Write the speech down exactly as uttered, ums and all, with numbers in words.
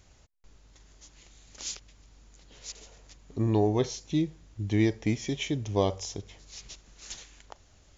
новости две тысячи двадцать